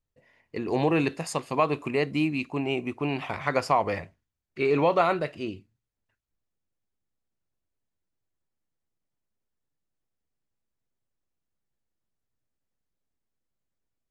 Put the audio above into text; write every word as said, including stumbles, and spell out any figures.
الامور اللي بتحصل في بعض الكليات دي بيكون ايه، بيكون ح- حاجه صعبه يعني. إيه الوضع عندك ايه؟